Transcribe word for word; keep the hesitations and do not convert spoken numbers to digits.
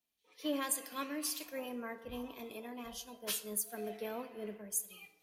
He has a commerce degree in marketing and international business from McGill University.